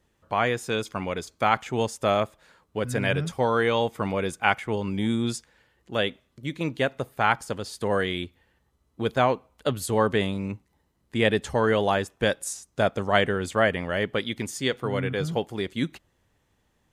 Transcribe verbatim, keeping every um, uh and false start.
biases from what is factual stuff, what's mm-hmm. an editorial from what is actual news. Like, you can get the facts of a story without absorbing the editorialized bits that the writer is writing, right? But you can see it for what mm-hmm. it is, hopefully, if you can.